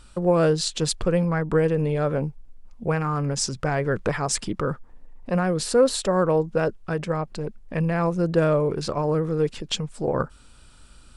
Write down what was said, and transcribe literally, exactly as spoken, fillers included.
I was just putting my bread in the oven, went on Missus Baggert, the housekeeper, and I was so startled that I dropped it, and now the dough is all over the kitchen floor.